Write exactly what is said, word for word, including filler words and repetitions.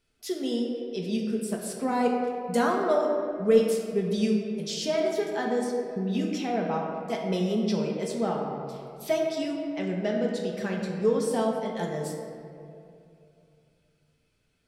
To me, if you could subscribe, download, rate, review, and share this with others whom you care about that may enjoy it as well. Thank you, and remember to be kind to yourself and others.